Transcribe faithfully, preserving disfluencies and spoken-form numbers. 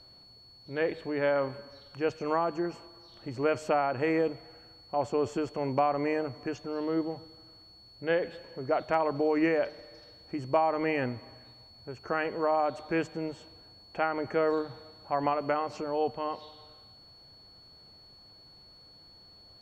Next, we have Justin Rogers. He's left side head, also assists on the bottom end, piston removal. Next, we've got Tyler Boyette. He's bottom end. There's crank, rods, pistons, timing cover, harmonic balancer, and oil pump.